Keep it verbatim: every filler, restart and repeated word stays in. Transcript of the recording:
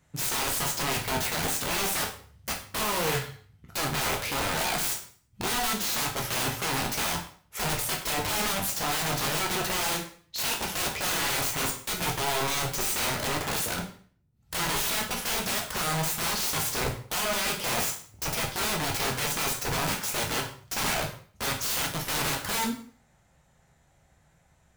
Systemic interest is all about P O S. Manage Shopify for retail. From accepting payments to managing inventory, Shopify P O S has everything you need to sell in person. Go to shopify.com slash system LRKS to take your retail business to the next level today. That's shopify dot com